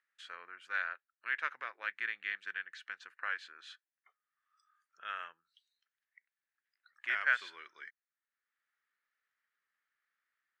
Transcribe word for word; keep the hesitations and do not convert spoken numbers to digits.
So there's that. When you talk about like getting games at inexpensive prices, um, Game Pass, absolutely.